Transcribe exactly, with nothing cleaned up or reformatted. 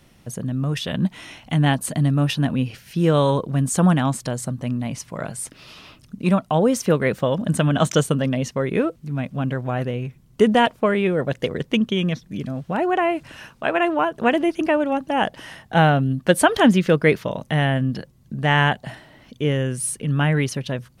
as an emotion, and that's an emotion that we feel when someone else does something nice for us. You don't always feel grateful when someone else does something nice for you. You might wonder why they did that for you or what they were thinking. If you know, why would I, why would I want, why did they think I would want that? Um, but sometimes you feel grateful. And that is, in my research, I've